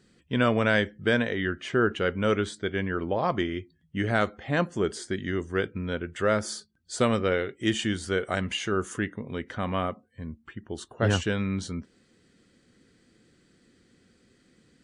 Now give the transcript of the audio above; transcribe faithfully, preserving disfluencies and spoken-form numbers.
You know, when I've been at your church, I've noticed that in your lobby, you have pamphlets that you have written that address some of the issues that I'm sure frequently come up in people's questions. Yeah. And